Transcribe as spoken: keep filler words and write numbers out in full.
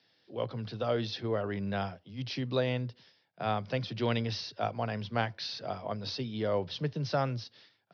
Welcome to those who are in uh, YouTube land. Um, thanks for joining us. Uh, my name's Max. Uh, I'm the C E O of Smith and Sons.